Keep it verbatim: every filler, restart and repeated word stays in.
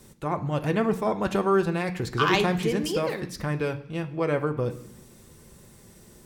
thought much. I never thought much of her as an actress because every I time she's in stuff, either. It's kind of yeah, whatever. But